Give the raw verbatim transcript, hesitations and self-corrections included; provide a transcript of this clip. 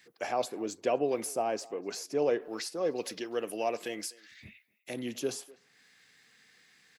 a house that was double in size, but was still, a, we're still able to get rid of a lot of things. And you just,